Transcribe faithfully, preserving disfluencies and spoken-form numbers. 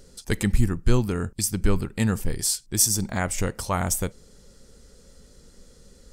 The computer builder is the builder interface. This is an abstract class that